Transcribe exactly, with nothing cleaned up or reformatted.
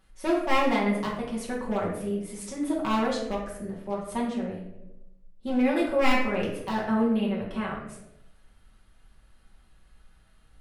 So far then as Ethicus records the existence of Irish books in the fourth century. He merely corroborates our own native accounts.